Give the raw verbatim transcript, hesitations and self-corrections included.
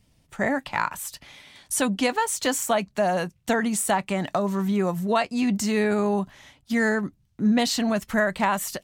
Prayercast. So give us just like the thirty-second overview of what you do, your mission with Prayercast.